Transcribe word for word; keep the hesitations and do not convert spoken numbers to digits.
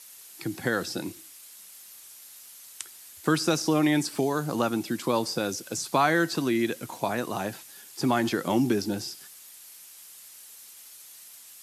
comparison. First Thessalonians four, eleven through twelve says, aspire to lead a quiet life, to mind your own business,